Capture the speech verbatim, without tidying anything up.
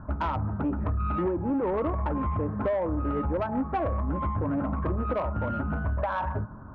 Abbi, due di loro, Alice, Dolly e Giovanni Salemi, sono i nostri microfoni. Dati.